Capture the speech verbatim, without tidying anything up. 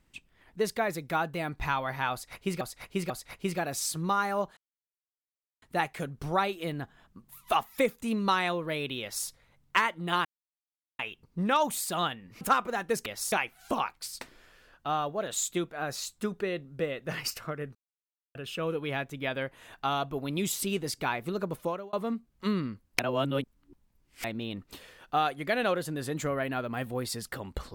This guy's a goddamn powerhouse. He's got, he's got, he's got a smile that could brighten a fifty mile radius at night. No sun. On top of that, this guy fucks. Uh, what a stupid, uh, stupid bit that I started at a show that we had together. Uh, but when you see this guy, if you look up a photo of him, mm, I mean, uh, you're gonna notice in this intro right now that my voice is complete.